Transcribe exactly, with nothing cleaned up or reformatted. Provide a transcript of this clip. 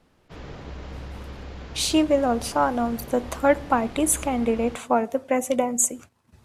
She will also announce the third party's candidate for the presidency.